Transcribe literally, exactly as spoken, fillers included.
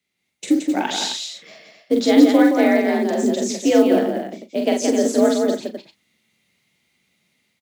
toothbrush. The Gen four Theragun doesn't just feel good, it gets to the source of the